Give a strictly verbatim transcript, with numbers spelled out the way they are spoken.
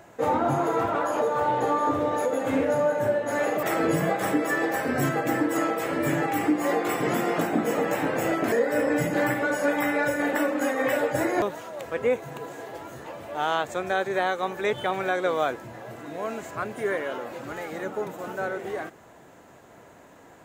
সন্ধ্যা আরতি দেখা কমপ্লিট। কেমন লাগলো বল? মন শান্তি হয়ে গেল, মানে এরকম সন্ধ্যা আরতি